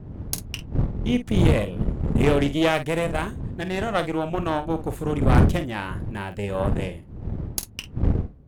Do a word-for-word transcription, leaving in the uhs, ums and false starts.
E P L nĩyo ligi ya Ngeretha na nĩroragirwo mũno gũkũ bũrũri wa Kenya na thĩ yothe.